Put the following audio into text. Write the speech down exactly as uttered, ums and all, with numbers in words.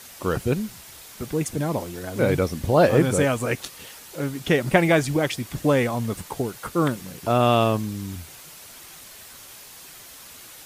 Griffin. But Blake's been out all year, hasn't yeah, he? he doesn't play. I was going to but... say, I was like, okay, I'm counting guys who actually play on the court currently. Um,